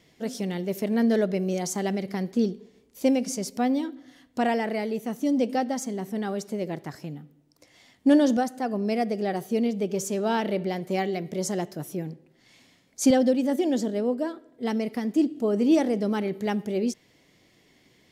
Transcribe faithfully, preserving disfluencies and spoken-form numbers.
Regional de Fernando López Mida, Sala Mercantil, Cemex España, para la realización de catas en la zona oeste de Cartagena. No nos basta con meras declaraciones de que se va a replantear la empresa la actuación. Si la autorización no se revoca, la Mercantil podría retomar el plan previsto